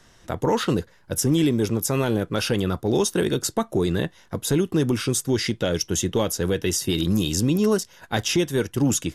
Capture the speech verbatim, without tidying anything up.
Опрошенных оценили межнациональные отношения на полуострове как спокойное, абсолютное большинство считают, что ситуация в этой сфере не изменилась, а четверть русских